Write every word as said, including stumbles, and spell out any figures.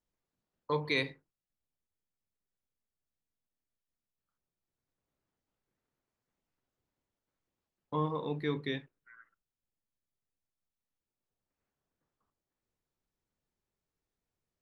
Okay. हाँ हाँ, okay okay.